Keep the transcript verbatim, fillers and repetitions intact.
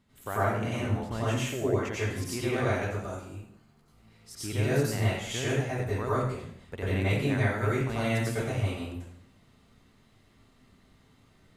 Frightened Animal plunged forward, jerking Skeeto out of the buggy. Skeeto's neck should have been broken, but in making their hurried plans for the hanging,